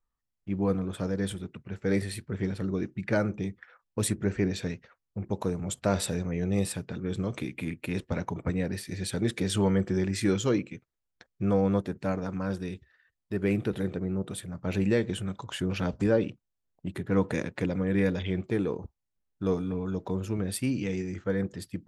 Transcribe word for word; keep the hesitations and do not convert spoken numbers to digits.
Y bueno, los aderezos de tu preferencia, si prefieres algo de picante o si prefieres ahí un poco de mostaza, de mayonesa, tal vez, ¿no? Que, que, que es para acompañar ese, ese sándwich, que es sumamente delicioso y que no, no te tarda más de, de veinte o treinta minutos en la parrilla, que es una cocción rápida y, y que creo que, que la mayoría de la gente lo, lo, lo, lo consume así y hay diferentes tipos